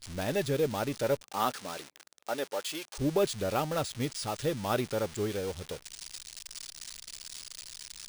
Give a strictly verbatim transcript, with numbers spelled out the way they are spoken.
મેનેજરે મારી તરફ આંખ મારી અને પછી ખૂબ જ ડરામણા સ્મિત સાથે મારી તરફ જોઈ રહ્યો હતો.